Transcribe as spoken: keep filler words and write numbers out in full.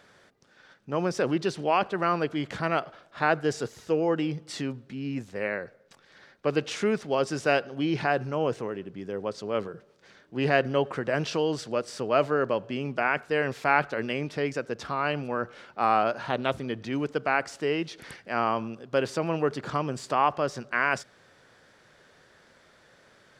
No one said. We just walked around like we kind of had this authority to be there. But the truth was is that we had no authority to be there whatsoever. We had no credentials whatsoever about being back there. In fact, our name tags at the time were uh, had nothing to do with the backstage. Um, but if someone were to come and stop us and ask,